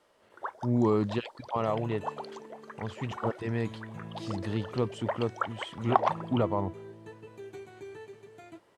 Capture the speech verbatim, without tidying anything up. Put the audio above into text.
Ou euh, directement à la roulette. Ensuite, je vois des mecs qui se grillent clope sous clope. Oula, pardon.